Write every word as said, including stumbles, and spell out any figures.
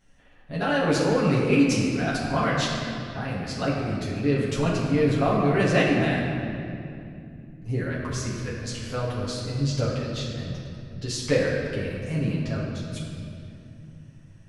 And I was only eighty last March. I am as likely to live twenty years longer as any man. Here I perceived that Mister Felt was in his dotage, and despaired of gaining any intelligence.